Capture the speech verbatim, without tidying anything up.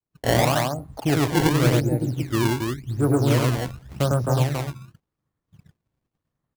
trois, courrier de la cité, zéro neuf, cinq cents.